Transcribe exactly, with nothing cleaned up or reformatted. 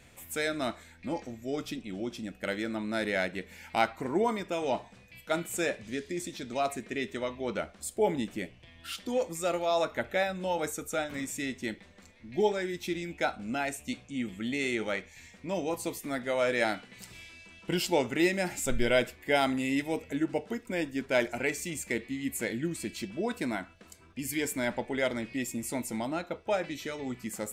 сцену, но в очень и очень откровенном наряде. А кроме того, в конце две тысячи двадцать третьего года, вспомните, что взорвало, какая новость в социальные сети? Голая вечеринка Насти Ивлеевой. Ну вот, собственно говоря, пришло время собирать камни. И вот любопытная деталь: российская певица Люся Чеботина, известная популярной песней «Солнце Монако», пообещала уйти со